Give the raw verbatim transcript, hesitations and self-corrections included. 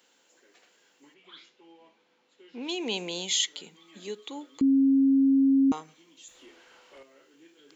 мимимишки ютуб